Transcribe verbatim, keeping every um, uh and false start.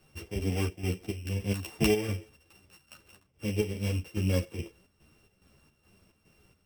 We've been working with the M four and the M two method.